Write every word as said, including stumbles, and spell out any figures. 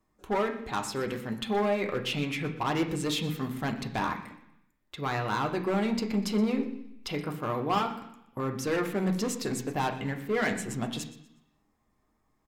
Port, pass her a different toy, or change her body position from front to back. Do I allow the groaning to continue, take her for a walk, or observe from a distance without interference as much as